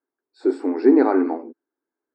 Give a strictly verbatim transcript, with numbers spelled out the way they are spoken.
Ce sont généralement